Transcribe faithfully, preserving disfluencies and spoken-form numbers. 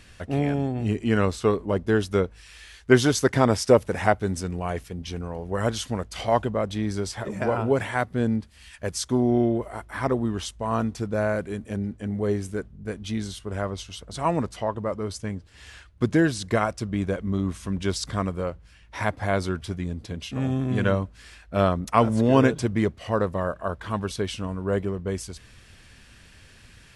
I can. Mm. You, you know, so like there's the, there's just the kind of stuff that happens in life in general where I just want to talk about Jesus. How, yeah. what, what happened at school? How do we respond to that in, in, in ways that, that Jesus would have us respond? So I want to talk about those things, but there's got to be that move from just kind of the haphazard to the intentional, mm. you know? Um, I want good. it to be a part of our, our conversation on a regular basis.